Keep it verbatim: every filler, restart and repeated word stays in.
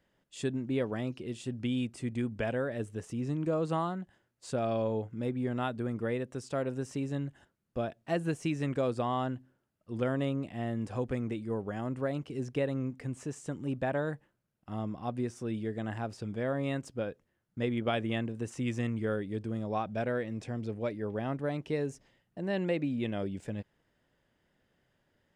shouldn't be a rank. It should be to do better as the season goes on. So maybe you're not doing great at the start of the season, but as the season goes on, learning and hoping that your round rank is getting consistently better. Um, obviously, you're going to have some variance, but maybe by the end of the season, you're you're doing a lot better in terms of what your round rank is. And then maybe, you know, you finish